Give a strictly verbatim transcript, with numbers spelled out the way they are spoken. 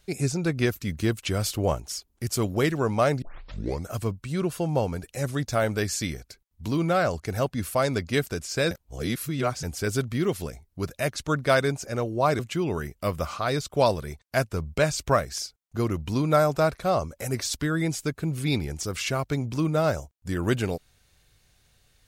isn't a gift you give just once. It's a way to remind one of a beautiful moment every time they see it. Blue Nile can help you find the gift that says and says it beautifully, with expert guidance and a wide of jewelry of the highest quality at the best price. Go to Blue Nile dot com and experience the convenience of shopping Blue Nile, the original.